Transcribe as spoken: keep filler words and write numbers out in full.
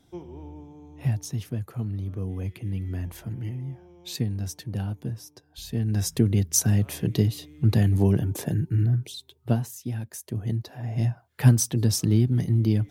Herzlich willkommen, liebe Awakening Man Familie. Schön, dass du da bist. Schön, dass du dir Zeit für dich und dein Wohlempfinden nimmst. Was jagst du hinterher? Kannst du das Leben in dir